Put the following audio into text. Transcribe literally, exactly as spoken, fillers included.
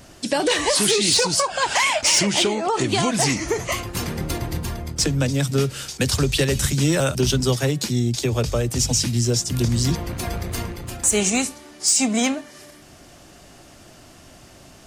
Pardon, Sushi, Souchon et Woolsey. C'est une manière de mettre le pied à l'étrier à de jeunes oreilles qui qui n'auraient pas été sensibilisées à ce type de musique. C'est juste sublime.